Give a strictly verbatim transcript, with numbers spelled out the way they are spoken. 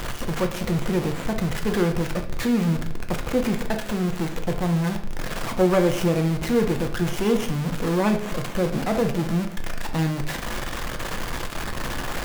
of what she considered a second figurative of treason of Kitty's excellencies upon her, or whether she had an intuitive appreciation of the rights of certain other heathen, and